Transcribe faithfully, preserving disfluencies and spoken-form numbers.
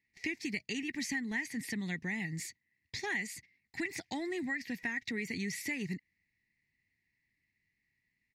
fifty to eighty percent less than similar brands. Plus, Quince only works with factories that use safe and